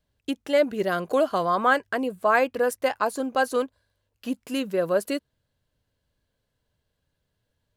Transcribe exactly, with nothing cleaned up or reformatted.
इतलें भिरांकूळ हवामान आनी वायट रस्ते आसून पासून कितली वेवस्थीत